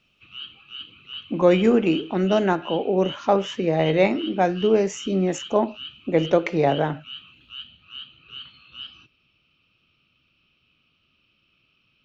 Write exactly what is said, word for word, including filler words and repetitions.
Goiuri-Ondonako ur-jauzia ere galduezinezko geltokia da.